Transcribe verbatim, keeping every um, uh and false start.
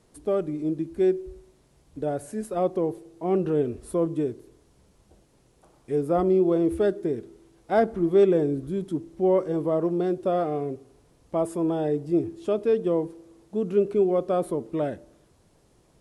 study indicate that six out of one hundred subjects examined were infected. High prevalence due to poor environmental and personal hygiene, shortage of good drinking water supply,